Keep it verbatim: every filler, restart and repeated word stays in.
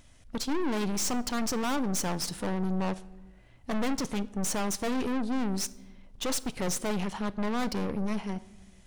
But young ladies sometimes allow themselves to fall in love, and then to think themselves very ill-used, just because they have had no idea in their head